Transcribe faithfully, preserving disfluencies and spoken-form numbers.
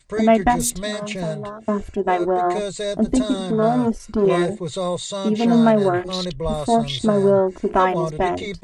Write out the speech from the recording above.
Preacher just mentioned after thy will, because at and the think time, it glorious, dear, life was all sunshine even in my worst, and honey blossoms, to force my will to thine is bent.